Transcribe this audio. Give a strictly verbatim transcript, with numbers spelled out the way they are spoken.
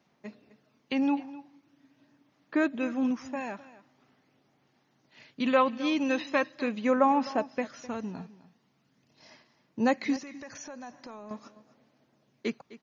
Et nous, que devons-nous faire? Il leur dit, ne faites violence à personne, n'accusez personne à tort, et